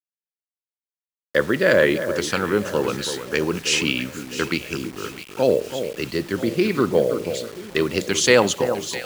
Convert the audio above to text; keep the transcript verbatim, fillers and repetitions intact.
Every day, with the center of influence, they would achieve their behavior goals. They did their behavior goals. They would hit their sales goals.